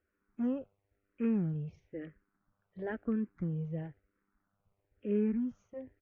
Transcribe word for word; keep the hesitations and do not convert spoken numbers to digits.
E Enis, la contesa, Eris